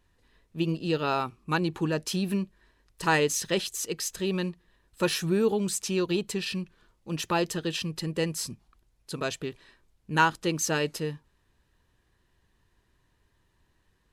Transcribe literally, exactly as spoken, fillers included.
Wegen ihrer manipulativen, teils rechtsextremen, verschwörungstheoretischen und spalterischen Tendenzen. Zum Beispiel Nachdenkseite,